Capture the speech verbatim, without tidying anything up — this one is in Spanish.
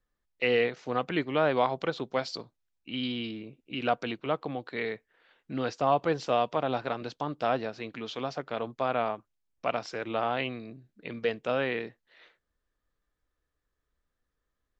Eh, fue una película de bajo presupuesto y, y la película como que no estaba pensada para las grandes pantallas, e incluso la sacaron para, para hacerla en, en venta de...